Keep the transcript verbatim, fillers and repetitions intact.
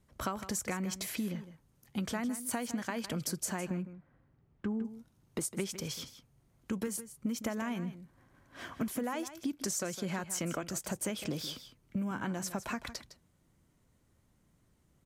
braucht es gar nicht viel. Ein kleines Zeichen reicht, um zu zeigen, du bist wichtig. Du bist nicht allein. Und vielleicht gibt es solche Herzchen Gottes tatsächlich, nur anders verpackt.